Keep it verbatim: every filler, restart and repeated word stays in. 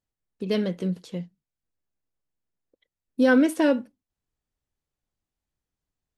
Bilemedim ki. Ya mesela